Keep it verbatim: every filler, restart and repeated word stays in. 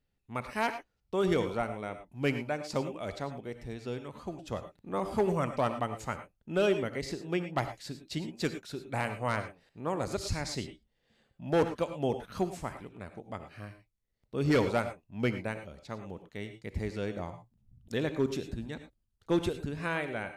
Mặt khác, tôi hiểu rằng là mình đang sống ở trong một cái thế giới nó không chuẩn, nó không hoàn toàn bằng phẳng, nơi mà cái sự minh bạch, sự chính trực, sự đàng hoàng nó là rất xa xỉ. Một cộng một không phải lúc nào cũng bằng hai. Tôi hiểu rằng mình đang ở trong một cái, cái thế giới đó. Đấy là câu chuyện thứ nhất. Câu chuyện thứ hai là